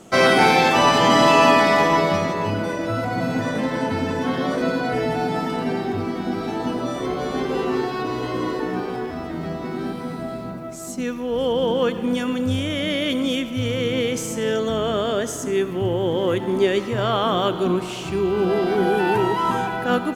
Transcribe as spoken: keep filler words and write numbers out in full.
Сегодня мне не весело, сегодня я грущу, как